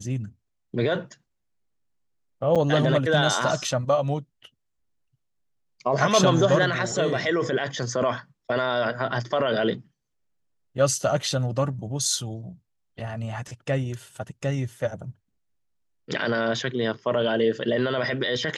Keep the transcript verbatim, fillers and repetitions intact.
زينة. بجد؟ اه والله لا ده هما انا كده الاتنين يا اسطى ه- اكشن بقى موت. هو محمد اكشن ممدوح ده انا وضرب حاسه هيبقى وايه. حلو في الاكشن صراحه، فانا ه- هتفرج عليه. يا اسطى اكشن وضرب بص و... يعني هتتكيف هتتكيف فعلا. انا شكلي هتفرج عليه، ف- لان انا بحب شكل